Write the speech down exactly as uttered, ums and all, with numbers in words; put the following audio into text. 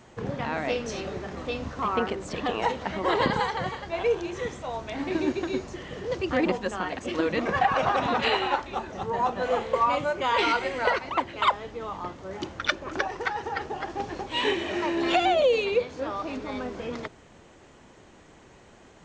We got All the right. same name, we got the same car. I think it's taking it. I hope it is. Maybe he's your soulmate. Wouldn't it be great if this not. one exploded? Robin and Robin. Robin, Robin, Robin. Yeah, that'd be a little awkward. Yay!